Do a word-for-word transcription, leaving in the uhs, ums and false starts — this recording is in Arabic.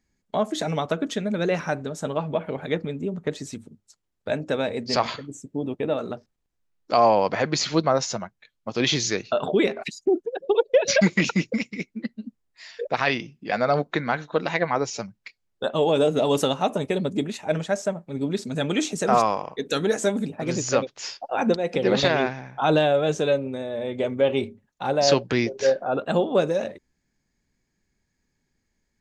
ما فيش، انا ما اعتقدش ان انا بلاقي حد مثلا راح بحر وحاجات من دي وما كانش سي فود. فانت بقى إيه الدنيا، صح. بتحب السي فود وكده ولا؟ اه بحب السي فود ما عدا السمك، ما تقوليش ازاي. اخويا. ده حقيقي، يعني انا ممكن معاك في كل حاجه ما عدا السمك. لا هو ده، هو صراحة كده ما تجيبليش، انا مش عايز سمك، ما تجيبليش، ما تعملوش حسابي في- اه انتوا اعملوا حسابي في الحاجات التانية. بالظبط. قاعدة بقى انت يا كاليماري، باشا على مثلا آه، جمبري، على صبيت. على هو ده.